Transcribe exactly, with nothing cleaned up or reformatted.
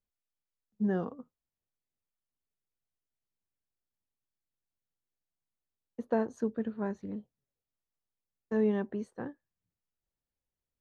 No, está súper fácil. Te doy una pista.